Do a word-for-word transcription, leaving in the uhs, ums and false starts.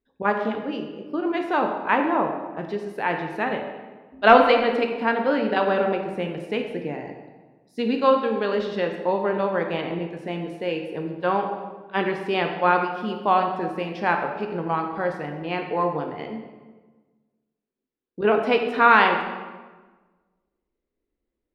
Why can't we? Including myself. I know. I've just I just said it. But I was able to take accountability. That way I don't make the same mistakes again. See, we go through relationships over and over again and make the same mistakes, and we don't understand why we keep falling into the same trap of picking the wrong person, man or woman. We don't take time